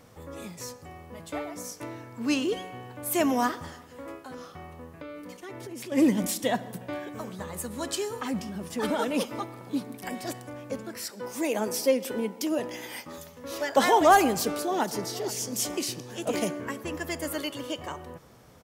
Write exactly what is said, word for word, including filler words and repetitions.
Yes. Maîtresse? Oui, c'est moi. Uh, can I please learn that step? Oh, Liza, would you? I'd love to, honey. I just, it looks so great on stage when you do it. Well, the whole audience applauds. It's just sensational. It okay. is. I think of it as a little hiccup.